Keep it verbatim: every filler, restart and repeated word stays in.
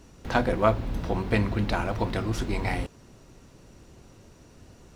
ถ้าเกิดว่าผมเป็นคุณจ๋าแล้วผมจะรู้สึกยังไง